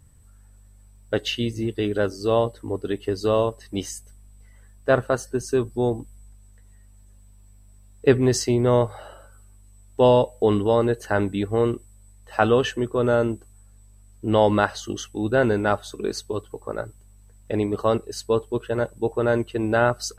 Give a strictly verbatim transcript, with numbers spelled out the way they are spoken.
و چیزی غیر از ذات مدرک ذات نیست. در فصل سوم ابن سینا با عنوان تنبیهون تلاش میکنند نامحسوس بودن نفس رو اثبات بکنند، یعنی میخوان اثبات بکنن, بکنن که نفس